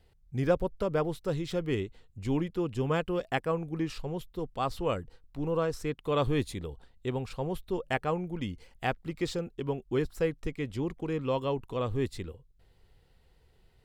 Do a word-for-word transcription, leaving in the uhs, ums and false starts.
নিরাপত্তা ব্যবস্থা হিসাবে, জড়িত জোম্যাটো অ্যাকাউন্টগুলির সমস্ত পাসওয়ার্ড পুনরায় সেট করা হয়েছিল এবং সমস্ত অ্যাকাউন্টগুলি অ্যাপ্লিকেশন এবং ওয়েবসাইট থেকে জোর করে লগ আউট করা হয়েছিল।